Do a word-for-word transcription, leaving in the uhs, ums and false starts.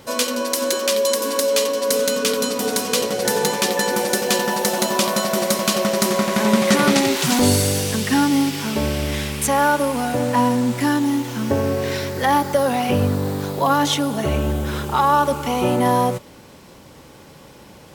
Tell the world I'm coming home. Let the rain wash away all the pain of